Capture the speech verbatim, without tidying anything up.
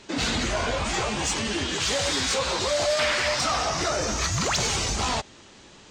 The undisputed champions of the world, Top Gun.